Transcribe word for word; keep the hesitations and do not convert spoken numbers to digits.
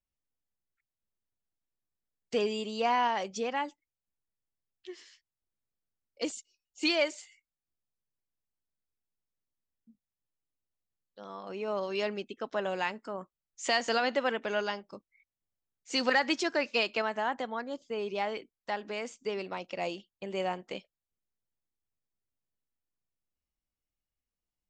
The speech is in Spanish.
Te diría Gerald. Es, sí es. No, obvio, obvio, el mítico pelo blanco. O sea, solamente por el pelo blanco. Si hubieras dicho que, que, que mataba demonios, te diría de- tal vez Devil May Cry, el de Dante.